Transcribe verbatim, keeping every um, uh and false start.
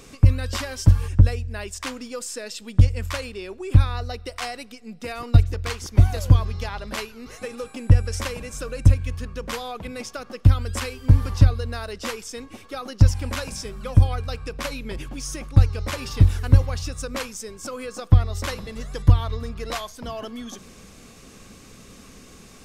in our chest. Late night studio sesh, we getting faded. We high like the attic, getting down like the basement. That's why we got them hating. They looking devastated, so they take it to the blog and they start the commentating. But y'all are not adjacent, y'all are just complacent. Go hard like the pavement, we sick like a patient. I know our shit's amazing, so here's our final statement. Hit the bottle and get lost in all the music.